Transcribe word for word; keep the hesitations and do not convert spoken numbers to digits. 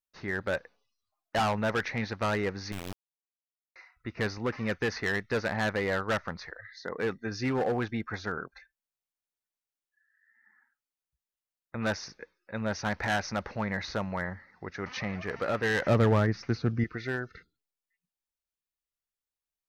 here, but I'll never change the value of z, because looking at this here, it doesn't have a, a reference here. So it, the z will always be preserved. Unless unless I pass in a pointer somewhere, which would change it. But other otherwise, this would be preserved.